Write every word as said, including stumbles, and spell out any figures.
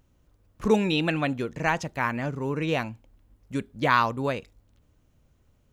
พรุ่งนี้มันวันหยุดราชการนะรู้เรียงหยุดยาวด้วย